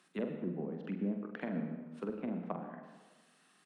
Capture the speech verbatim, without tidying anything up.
The other two boys began preparing for the campfire.